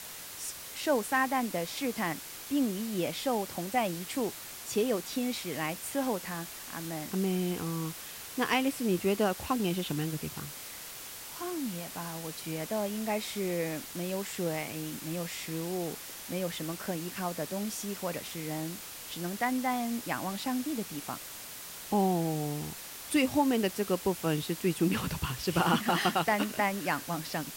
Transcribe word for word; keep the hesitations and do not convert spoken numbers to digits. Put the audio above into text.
受撒旦的试探，并与野兽同在一处，且有天使来伺候他。阿们。阿们。哦，那爱丽丝，你觉得旷野是什么样的地方？旷野吧，我觉得应该是没有水，没有食物，没有什么可依靠的东西或者是人，只能单单仰望上帝的地方。哦，最后面的这个部分是最重要的吧，是吧？单单仰望上